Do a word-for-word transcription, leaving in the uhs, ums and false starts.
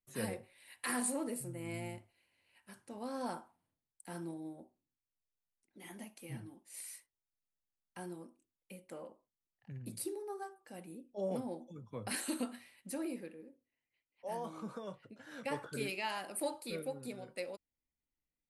すよはい。ね。あ、そうでうすん。ね。あとは、あの、なんだっけ、うん。あの、あの、えっと、うん。生き物がっかりあ、はの、あいはい。のジョイフルあの、ああ、ガッキーわかる。がポッキー、ポッキー持っうん。て